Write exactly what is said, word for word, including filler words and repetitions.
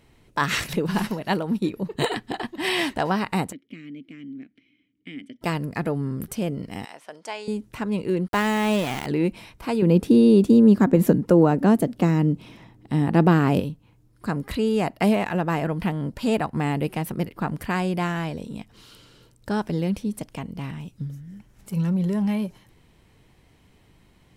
ปากหรือว่าเหมือนอารมณ์หิว แต่ว่าอาจจัดการในการแบบจัดการอารมณ์เช่นสนใจทำอย่างอื่นไปหรือถ้าอยู่ในที่ที่มีความเป็นส่วนตัวก็จัดการระบายความเครียดระบายอารมณ์ทางเพศออกมาโดยการสำเร็จความใคร่ได้อะไรเงี้ยก็เป็นเรื่องที่จัดการได้จริงแล้วมีเรื่องให้